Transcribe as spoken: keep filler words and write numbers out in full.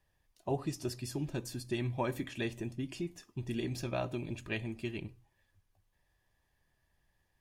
Auch ist das Gesundheitssystem häufig schlecht entwickelt und die Lebenserwartung entsprechend gering.